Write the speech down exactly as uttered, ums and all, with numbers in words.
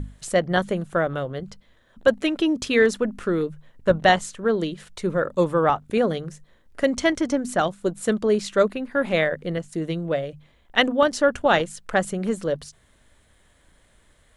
said nothing for a moment, but thinking tears would prove the best relief to her overwrought feelings, contented himself with simply stroking her hair in a soothing way, and once or twice pressing his lips